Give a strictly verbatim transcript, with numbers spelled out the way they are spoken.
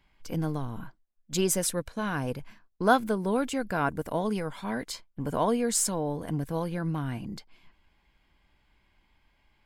in the law? Jesus replied, Love the Lord your God with all your heart, and with all your soul, and with all your mind.